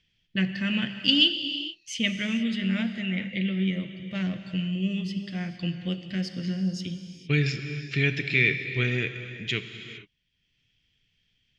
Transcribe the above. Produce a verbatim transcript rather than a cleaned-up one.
la cama, y siempre me funcionaba tener el oído ocupado con música, con podcast, cosas así. Pues fíjate que puede, yo